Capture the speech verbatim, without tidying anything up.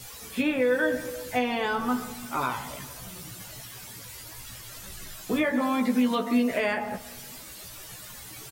Here am I. We are going to be looking at